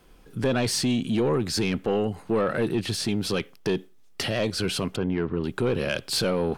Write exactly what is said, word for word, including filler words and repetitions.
then I see your example where it just seems like that tags are something you're really good at. So